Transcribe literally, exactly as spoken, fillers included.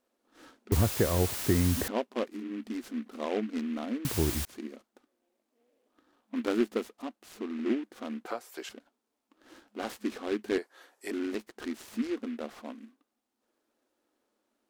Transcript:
Du hast ja auch den Körper in diesen Traum hinein projiziert. Und das ist das absolut Fantastische. Lass dich heute elektrisieren davon.